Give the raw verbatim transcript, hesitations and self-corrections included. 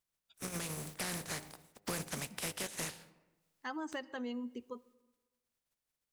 Me encanta. Cuéntame, ¿qué hay que hacer? Vamos a hacer también un tipo